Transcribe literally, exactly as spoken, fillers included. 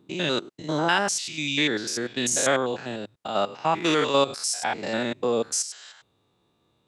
You know, in the last few years, there have been several kind of uh, popular books, academic books,